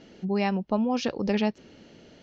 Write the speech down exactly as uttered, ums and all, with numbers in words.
Buja mu pomôže udržať